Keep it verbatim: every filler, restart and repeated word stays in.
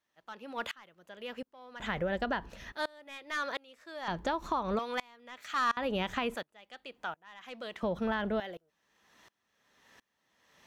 ตอนที่โมถ่ายเดี๋ยวโมจะเรียกพี่โป้มาถ่ายด้วยแล้วก็แบบเออแนะนำอันนี้คือแบบเจ้าของโรงแรมนะคะอะไรเงี้ยใครสนใจก็ติดต่อได้แล้วให้เบอร์โทรข้างล่างด้วยอะไร